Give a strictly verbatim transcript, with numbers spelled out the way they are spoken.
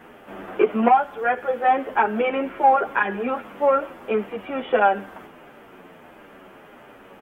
It must represent a meaningful and useful institution